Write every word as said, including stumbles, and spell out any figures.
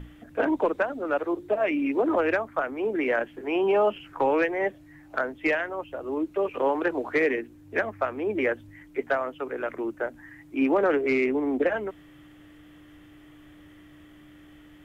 Están cortando la ruta y, bueno, eran familias, niños, jóvenes, ancianos, adultos, hombres, mujeres. Eran familias que estaban sobre la ruta. Y, bueno, eh, un gran...